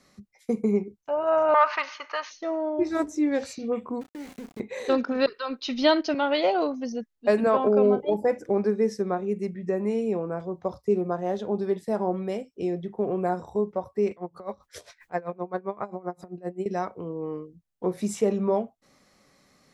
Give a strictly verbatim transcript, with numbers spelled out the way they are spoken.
Oh, C'est félicitations! gentil, merci beaucoup. Donc, ve- donc tu viens de te marier ou vous êtes, vous Euh, êtes pas non, encore on- mariés? en fait, on devait se marier début d'année et on a reporté le mariage. On devait le faire en mai et euh, du coup, on a reporté encore. Alors, normalement, avant la fin de l'année, là, on officiellement.